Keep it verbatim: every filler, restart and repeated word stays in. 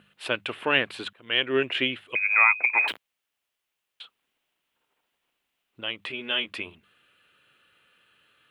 sent to France as Commander-in-Chief of nineteen nineteen.